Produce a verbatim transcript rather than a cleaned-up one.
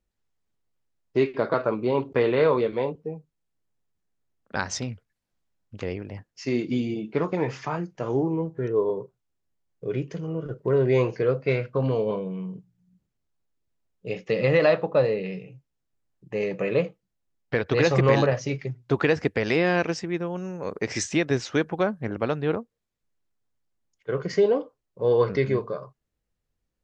Sí, Kaká también, Pelé, obviamente. Ah, sí, increíble. Sí, y creo que me falta uno, pero ahorita no lo recuerdo bien. Creo que es como, este, es de la época de, de Pelé, Pero ¿tú de crees esos que Pel- nombres así que, ¿tú crees que Pelé ha recibido un, o existía desde su época el Balón de Oro? creo que sí, ¿no? O estoy Mm, equivocado.